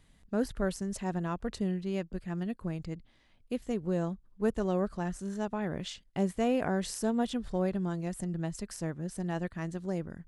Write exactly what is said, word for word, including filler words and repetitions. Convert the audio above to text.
Most persons have an opportunity of becoming acquainted, if they will, with the lower classes of Irish, as they are so much employed among us in domestic service and other kinds of labor.